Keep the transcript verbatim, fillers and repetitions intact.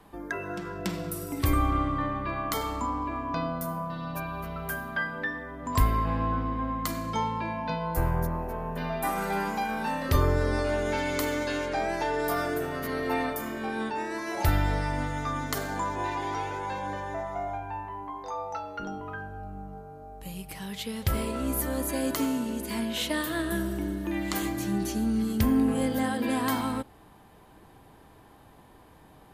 靠着背坐在地毯上，听听音乐，聊聊